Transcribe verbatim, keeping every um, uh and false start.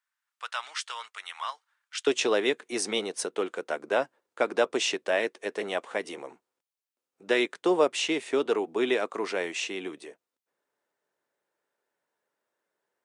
потому что он понимал, что человек изменится только тогда, когда посчитает это необходимым. Да и кто вообще Федору были окружающие люди?